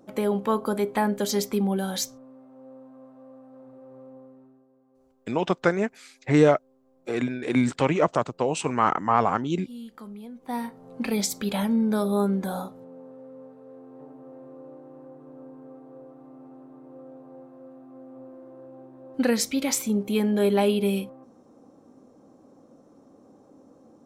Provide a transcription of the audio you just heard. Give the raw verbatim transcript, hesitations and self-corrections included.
un poco de tantos estímulos. النقطة التانية هي الطريقة بتاعت التواصل مع مع العميل. Y comienza respirando hondo. Respira sintiendo el aire